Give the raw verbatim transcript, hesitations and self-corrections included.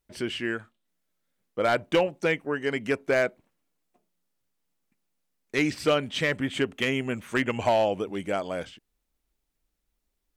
this year, but I don't think we're going to get that A-Sun championship game in Freedom Hall that we got last year.